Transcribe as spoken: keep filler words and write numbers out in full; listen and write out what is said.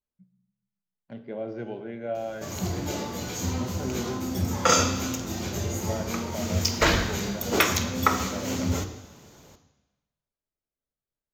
El que vas de bodega en bodega, muchas veces en, en bares, farmacias, bodegas, no sé si te ha pasado.